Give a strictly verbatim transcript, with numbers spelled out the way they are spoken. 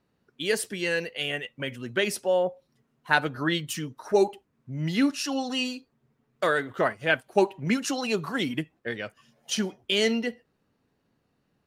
E S P N and Major League Baseball have agreed to, quote, mutually, or sorry, have, quote, mutually agreed, there you go, to end